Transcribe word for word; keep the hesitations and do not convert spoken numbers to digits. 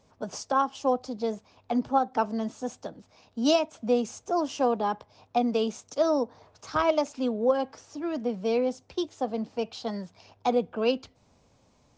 with staff shortages and poor governance systems. Yet they still showed up and they still tirelessly work through the various peaks of infections at a great